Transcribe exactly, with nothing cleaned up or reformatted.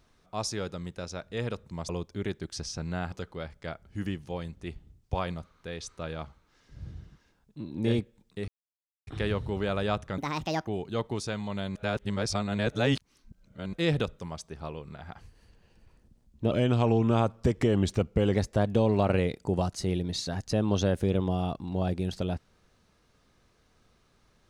asioita, mitä sä ehdottomasti haluat yrityksessä nähdä, kuin ehkä hyvinvointipainotteista ja niin. eh, ehkä joku vielä jatkan, ehkä joku, joku semmonen, että mä sanon, että en ehdottomasti halua nähdä. No en halua nähdä tekemistä pelkästään dollarikuvat silmissä, että semmoiseen firmaan mua ei kiinnosta lähteä.